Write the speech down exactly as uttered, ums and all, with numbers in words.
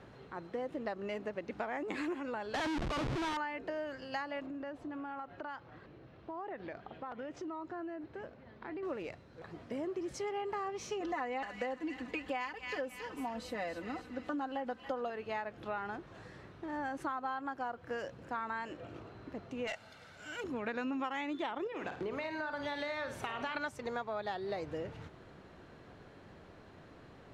അദ്ദേഹത്തിൻ്റെ അഭിനയത്തെ പറ്റി പറയാൻ ഞാനുള്ള അല്ല, കുറച്ച് നാളായിട്ട് ലാലേട്ടൻ്റെ സിനിമകൾ അത്ര പോരല്ലോ. അപ്പോൾ അത് വെച്ച് നോക്കാൻ നേരത്ത് അടിപൊളിയാണ്. അദ്ദേഹം തിരിച്ചു വരേണ്ട ആവശ്യമില്ല. അദ്ദേഹത്തിന് കിട്ടിയ ക്യാരക്ടേഴ്സ് മോശമായിരുന്നു. ഇതിപ്പോൾ നല്ല ഡെപ്തുള്ള ഒരു ക്യാരക്ടറാണ്. സാധാരണക്കാർക്ക് കാണാൻ പറ്റിയ, കൂടുതലൊന്നും പറയാൻ എനിക്ക് അറിഞ്ഞൂടാ. സിനിമ എന്ന് പറഞ്ഞാൽ സാധാരണ സിനിമ പോലെ അല്ല ഇത്.